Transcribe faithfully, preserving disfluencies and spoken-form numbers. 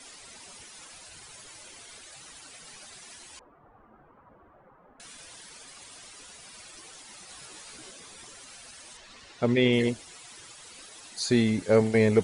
I mean, see, I mean, the